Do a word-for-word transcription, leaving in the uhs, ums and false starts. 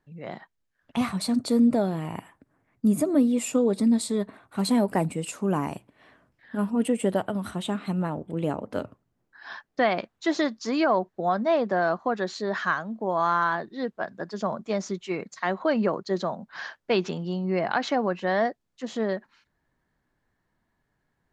月。哎，好像真的哎，你这么一说，我真的是好像有感觉出来，然后就觉得嗯，好像还蛮无聊的。对，就是只有国内的或者是韩国啊、日本的这种电视剧才会有这种背景音乐，而且我觉得就是